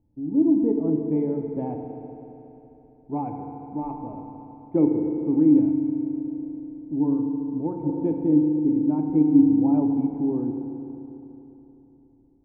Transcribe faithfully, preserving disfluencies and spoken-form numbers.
Little bit unfair that Roger, Rafa, Djokovic, Serena were more consistent. They did not take these wild detours.